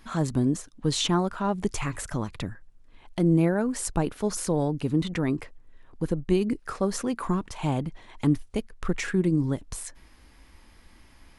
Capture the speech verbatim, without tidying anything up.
husbands was Shalikov the tax collector, a narrow, spiteful soul given to drink, with a big, closely cropped head and thick, protruding lips.